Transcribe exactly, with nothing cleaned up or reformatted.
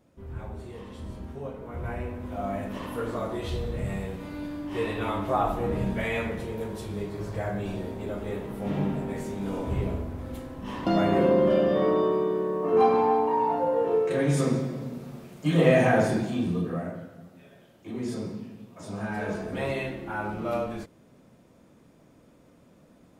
I was here just to support one night uh, at the first audition, and did a nonprofit, and bam, between them two, they just got me to get up there and perform, and next thing you know, I'm here. Right here. Can I get some, you know it has some keys look, right? Give me some, some highs. Man, I love this.